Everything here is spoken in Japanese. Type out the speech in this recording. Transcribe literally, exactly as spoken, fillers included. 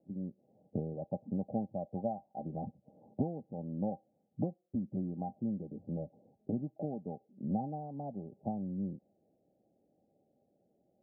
に、えー、私のコンサートがあります。ローソンのロッピーというマシンでですね、L コードななまるさんに